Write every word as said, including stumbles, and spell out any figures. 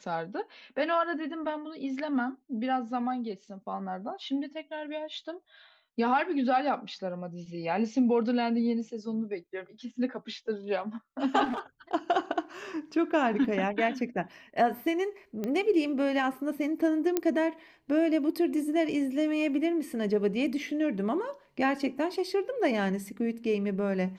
sardı. Ben o ara dedim ben bunu izlemem. Biraz zaman geçsin falanlardan. Şimdi tekrar bir açtım. Ya harbi güzel yapmışlar ama diziyi. Yani Alice in Borderland'in yeni sezonunu bekliyorum. İkisini kapıştıracağım. Çok harika ya gerçekten. Ya senin ne bileyim böyle aslında seni tanıdığım kadar böyle bu tür diziler izlemeyebilir misin acaba diye düşünürdüm ama gerçekten şaşırdım da yani Squid Game'i böyle